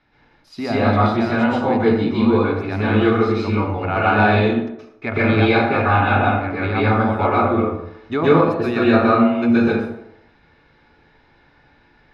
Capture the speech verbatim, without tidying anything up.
Sí, además Cristiano es competitivo. Cristiano yo creo que si lo comprara él, querría que ganara, querría mejorarlo. Yo estoy ya tan